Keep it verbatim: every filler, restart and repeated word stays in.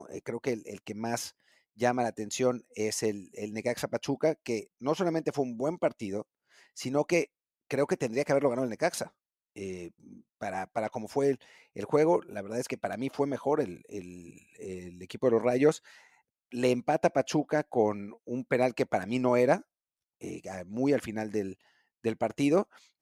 Eh, creo que el, el que más llama la atención es el, el Necaxa Pachuca, que no solamente fue un buen partido, sino que creo que tendría que haberlo ganado el Necaxa. Eh, para, para como fue el, el juego, la verdad es que para mí fue mejor el, el, el equipo de los Rayos. Le empata Pachuca con un penal que para mí no era, eh, muy al final del, del partido,